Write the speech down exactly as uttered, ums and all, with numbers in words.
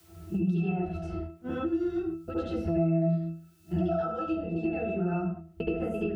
gift, mm-hmm. which is fair. Yeah, well, you, you know you will, because